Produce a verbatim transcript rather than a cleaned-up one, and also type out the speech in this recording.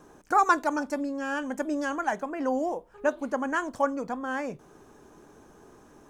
ก็มันกำลังจะมีงานมันจะมีงานเมื่อไหร่ก็ไม่รู้แล้วคุณจะมานั่งทนอยู่ทำไม